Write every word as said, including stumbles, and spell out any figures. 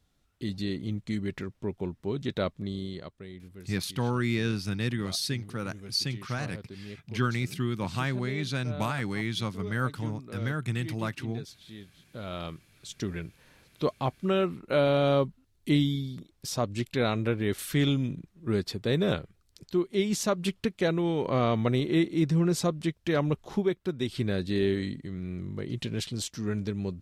His story is an idiosyncratic journey through the highways and byways of American American intellectual student. তো আপনার এই সাবজেক্টের আন্ডারে film রয়েছে, তাই না? তো এই সাবজেক্টটা কেন, মানে এই ধরনের সাবজেক্টে আমরা খুব একটা দেখি না যে ইন্টারন্যাশনাল স্টুডেন্টদের মধ্যে